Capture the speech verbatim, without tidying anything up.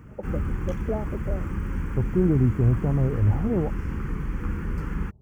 Of dat ik toch slapen kan. Dat kinderliedje heeft daarmee een heel